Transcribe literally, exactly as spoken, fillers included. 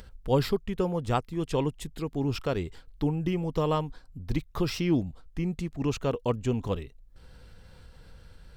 পঁয়ষট্টিতম জাতীয় চলচ্চিত্র পুরস্কারে তোন্ডিমুতালাম দ্রীক্ষশিয়ুম তিনটি পুরস্কার অর্জন করে।